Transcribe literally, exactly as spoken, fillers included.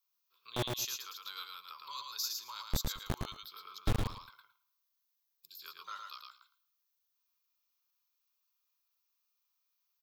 Ну, не четверть, наверное, там. Ну, одна седьмая пускай будет Сбербанка. Я думаю, так.